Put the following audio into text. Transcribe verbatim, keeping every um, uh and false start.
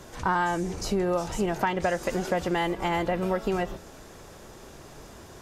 um, to you know find a better fitness regimen, and I've been working with